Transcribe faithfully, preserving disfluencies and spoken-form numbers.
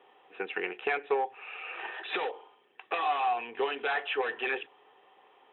since we're going to cancel. So um, going back to our Guinness